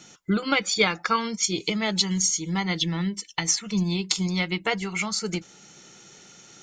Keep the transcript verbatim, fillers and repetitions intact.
L'Umatilla County Emergency Management a souligné qu'il n'y avait pas d'urgence au départ.